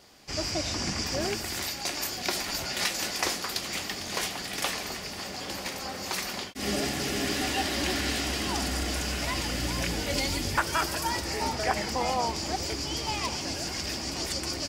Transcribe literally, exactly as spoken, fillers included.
Vou fechar, viu?